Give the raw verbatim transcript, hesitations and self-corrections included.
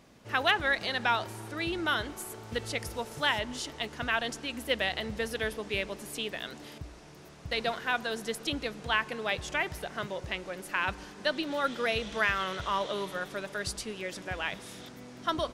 However, in about three months, the chicks will fledge and come out into the exhibit, and visitors will be able to see them. They don't have those distinctive black and white stripes that Humboldt penguins have. They'll be more gray-brown all over for the first two years of their life. Humboldt